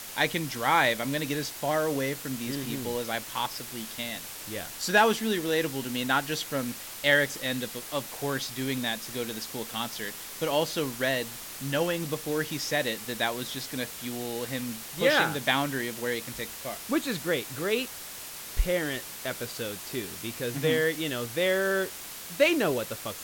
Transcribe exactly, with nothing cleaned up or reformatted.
I can drive. I'm going to get as far away from these mm-hmm. people as I possibly can. Yeah. So that was really relatable to me, not just from Eric's end of, of course, doing that to go to this cool concert, but also Red knowing before he said it that that was just going to fuel him pushing yeah. the boundary of where he can take the car. Which is great. Great parent episode, too, because mm-hmm. they're, you know, they're, they know what the fuck's